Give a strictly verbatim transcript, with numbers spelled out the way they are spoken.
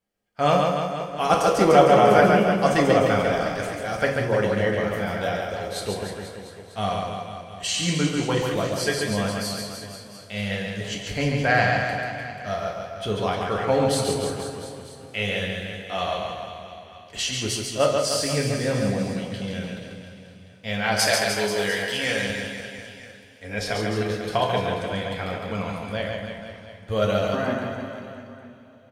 Huh? I'll, I'll tell you what I found. I'll tell you what I found out. I think they were already married when I found out the whole story. Uh, she moved away for like six months, and then she came back uh, to like her home store, and uh, she was up seeing them one weekend, and I just happened to go over there again, and that's how we really got talking, and everything kind of went on from there. But uh,